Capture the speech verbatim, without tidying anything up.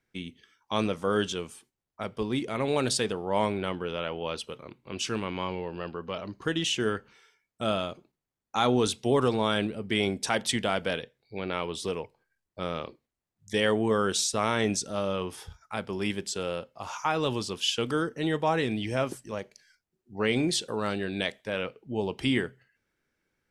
on the verge of, I believe, I don't want to say the wrong number that I was, but I'm, I'm sure my mom will remember, but I'm pretty sure uh, I was borderline of being type two diabetic when I was little. Uh, there were signs of, I believe it's a, a high levels of sugar in your body, and you have like rings around your neck that will appear.